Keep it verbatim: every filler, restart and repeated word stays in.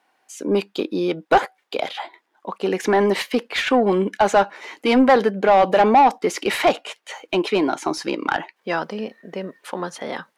mycket i böcker. Och liksom en fiktion, alltså det är en väldigt bra dramatisk effekt, en kvinna som svimmar. Ja, det, det får man säga.